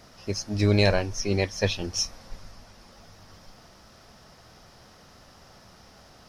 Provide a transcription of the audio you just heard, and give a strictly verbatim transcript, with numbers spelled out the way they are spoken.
his junior and senior sessions.